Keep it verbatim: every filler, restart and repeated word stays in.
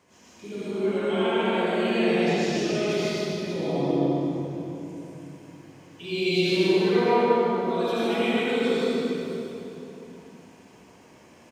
Fica problemática también las decisiones que toman. Y se me ocurrió